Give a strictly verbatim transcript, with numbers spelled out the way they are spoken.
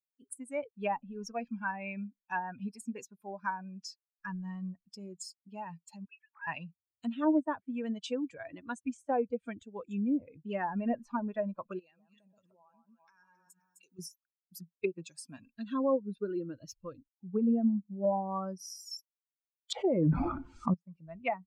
Is it? Yeah, he was away from home. Um, he did some bits beforehand and then did, yeah, ten weeks away. And how was that for you and the children? It must be so different to what you knew. Yeah, I mean, at the time, we'd only got William. We'd only got one. And it was, it was a big adjustment. And how old was William at this point? William was two. I was thinking then, yeah,